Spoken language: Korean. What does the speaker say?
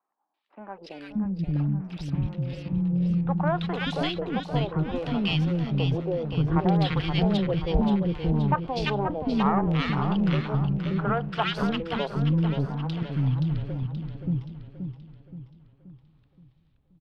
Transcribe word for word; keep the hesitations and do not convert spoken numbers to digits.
생각이 되는 음, 또 그럴 수 있고 그게 모든 잘해내고 잘해내고 시작해보려고 마음이나 그럴 수밖에 없는 거